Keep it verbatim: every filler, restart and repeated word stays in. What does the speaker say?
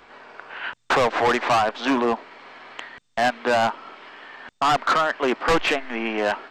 twelve forty-five Zulu. And uh, I'm currently approaching the uh,